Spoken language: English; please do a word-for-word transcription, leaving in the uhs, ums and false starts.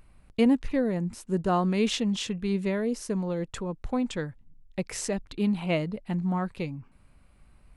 In appearance, the Dalmatian should be very similar to a pointer, except in head and marking.